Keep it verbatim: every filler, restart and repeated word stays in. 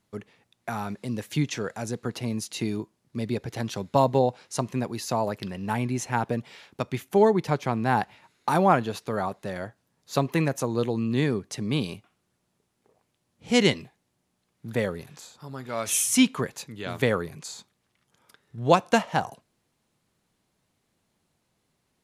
um, in the future as it pertains to maybe a potential bubble, something that we saw like in the nineties happen. But before we touch on that, I want to just throw out there something that's a little new to me. Hidden variants. Oh my gosh. Secret yeah. variants. What the hell?